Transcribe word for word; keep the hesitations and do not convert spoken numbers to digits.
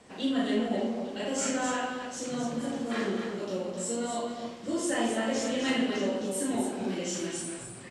今でも私はその家族のこと、そのごさい差で知り合いのことをいつも思い出します。